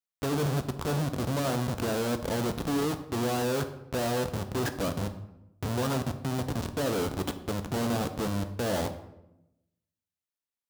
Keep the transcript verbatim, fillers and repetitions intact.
David had the presence of mind to gather up all the tools, the wire, valve, and push button, and one of the fuses and sputters which had been torn out during the fall.